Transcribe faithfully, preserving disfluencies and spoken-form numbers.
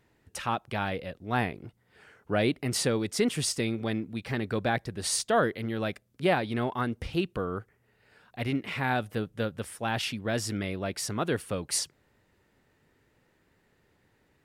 top guy at Lang, right? And so it's interesting when we kind of go back to the start and you're like, yeah, you know, on paper, I didn't have the the, the flashy resume like some other folks.